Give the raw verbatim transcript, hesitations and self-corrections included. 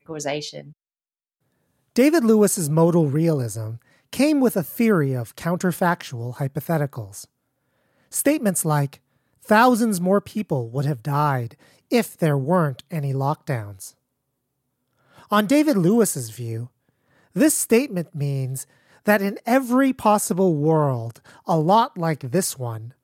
causation. David Lewis's modal realism came with a theory of counterfactual hypotheticals. Statements like, thousands more people would have died if there weren't any lockdowns. On David Lewis's view, this statement means that in every possible world, a lot like this one,